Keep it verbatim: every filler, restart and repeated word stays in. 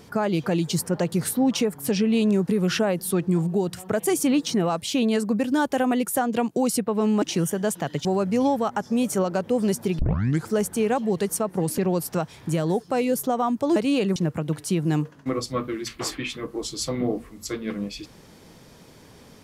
Кали количество таких случаев, к сожалению, превышает сотню в год. В процессе личного общения с губернатором Александром Осиповым мочился достаточно. Вова Белова отметила готовность региональных властей работать с вопросом родства. Диалог, по ее словам, получился продуктивным. Мы рассматривали специфичные вопросы самого функционирования системы.